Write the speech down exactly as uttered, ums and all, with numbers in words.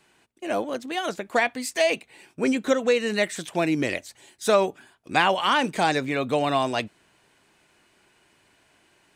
you know, let's be honest, a crappy steak when you could have waited an extra twenty minutes. So now I'm kind of, you know, going on like,